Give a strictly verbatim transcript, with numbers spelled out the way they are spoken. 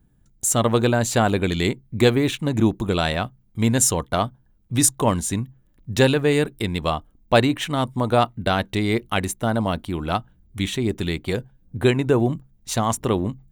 സർവകലാശാലകളിലെ ഗവേഷണ ഗ്രൂപ്പുകളായ Minnesota, Wisconsin, Delaware എന്നിവ പരീക്ഷണാത്മക ഡാറ്റയെ അടിസ്ഥാനമാക്കിയുള്ള വിഷയത്തിലേക്ക് ഗണിതവും ശാസ്ത്രവും